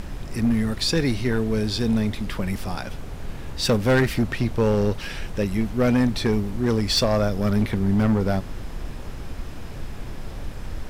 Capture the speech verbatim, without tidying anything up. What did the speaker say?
in New York City here was in nineteen twenty-five. So very few people that you run into really saw that one and can remember that.